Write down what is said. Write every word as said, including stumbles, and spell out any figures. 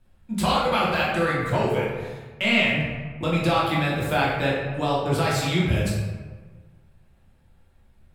Talk about that during COVID. And let me document the fact that, well, there's I C U beds.